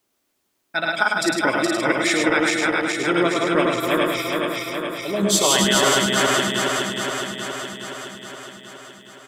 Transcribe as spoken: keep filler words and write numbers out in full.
and a patented product alongside